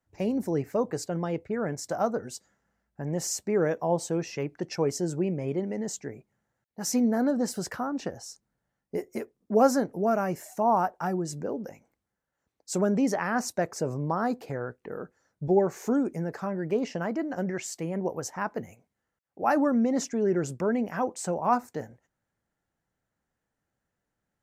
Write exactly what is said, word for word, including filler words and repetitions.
painfully focused on my appearance to others, and this spirit also shaped the choices we made in ministry. Now see, none of this was conscious. It, it wasn't what I thought I was building. So when these aspects of my character bore fruit in the congregation, I didn't understand what was happening. Why were ministry leaders burning out so often?